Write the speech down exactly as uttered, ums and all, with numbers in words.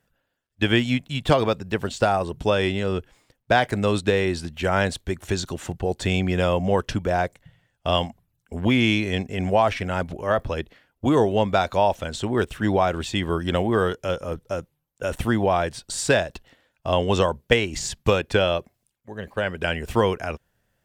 you you talk about the different styles of play. You know, back in those days, the Giants, big physical football team, you know, more two-back. Um, we, in, in Washington, where I played, we were a one-back offense, so we were a three-wide receiver. You know, we were a, a, a, a three-wides set uh, was our base, but uh, we're going to cram it down your throat out of